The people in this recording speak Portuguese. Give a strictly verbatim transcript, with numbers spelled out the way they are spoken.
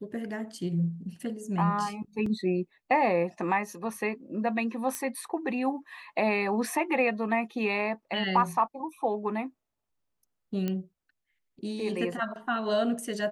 Super gatilho, Ah, infelizmente. entendi. É, t mas você ainda bem que você descobriu, eh, o segredo, né, que é é É. passar pelo fogo, né. Sim. E você Beleza. estava falando que você já